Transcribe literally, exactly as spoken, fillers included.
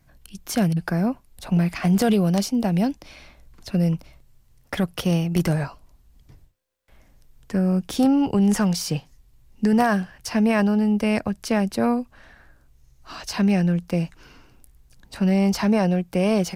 있지 않을까요? 정말 간절히 원하신다면 저는 그렇게 믿어요. 또 김운성씨, 누나 잠이 안 오는데 어찌하죠? 잠이 안 올 때, 저는 잠이 안 올 때